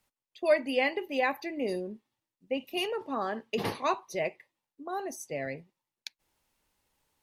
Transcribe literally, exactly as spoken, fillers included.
Toward the end of the afternoon, they came upon a Coptic monastery.